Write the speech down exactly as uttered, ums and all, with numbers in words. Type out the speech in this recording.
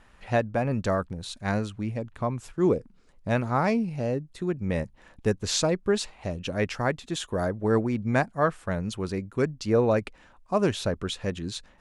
had been in darkness as we had come through it, and I had to admit that the cypress hedge I tried to describe where we'd met our friends was a good deal like other cypress hedges